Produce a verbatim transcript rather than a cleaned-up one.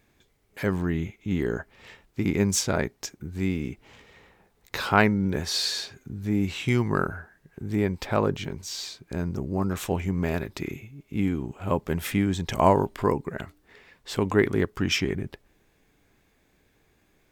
every year. The insight, the kindness, the humor, the intelligence, and the wonderful humanity you help infuse into our program. So greatly appreciated.